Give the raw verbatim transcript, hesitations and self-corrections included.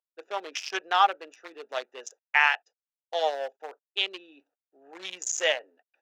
the filming should not have been treated like this at all for any reason.